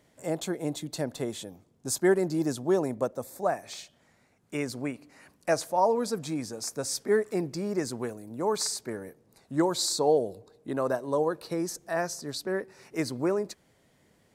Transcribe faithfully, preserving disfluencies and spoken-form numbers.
enter into temptation. The spirit indeed is willing, but the flesh is weak. As followers of Jesus, the spirit indeed is willing. Your spirit, your soul, you know, that lowercase s, your spirit is willing to